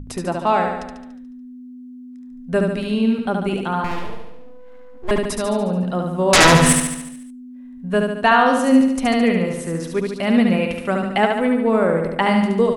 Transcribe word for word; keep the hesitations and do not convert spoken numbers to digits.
to the heart, the beam of the eye, the tone of voice, the thousand tendernesses which emanate from every word and look